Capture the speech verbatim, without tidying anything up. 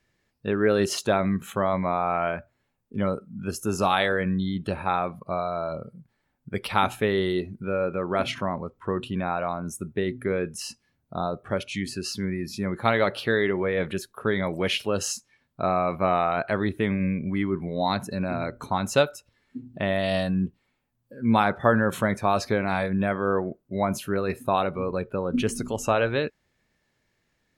It really stemmed from, uh, you know, this desire and need to have uh, the cafe, the the restaurant with protein add-ons, the baked goods, uh, pressed juices, smoothies. You know, we kind of got carried away of just creating a wish list of uh, everything we would want in a concept. And my partner, Frank Tosca, and I have never once really thought about like the logistical side of it.